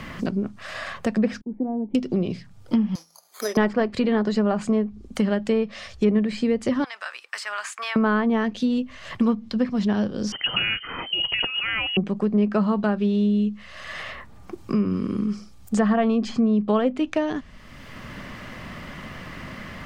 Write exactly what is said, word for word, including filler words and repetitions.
tak bych zkusila začít u nich. Mm-hmm. Možná člověk přijde na to, že vlastně tyhle ty jednodušší věci ho nebaví a že vlastně má nějaký, nebo to bych možná, pokud někoho baví mm, zahraniční politika,